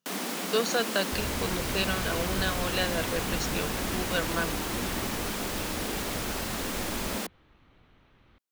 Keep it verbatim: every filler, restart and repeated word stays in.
Dos ataques condujeron a una ola de represión gubernamental.